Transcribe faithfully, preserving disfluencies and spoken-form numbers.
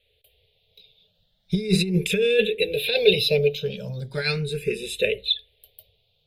He is interred in the family cemetery on the grounds of his estate.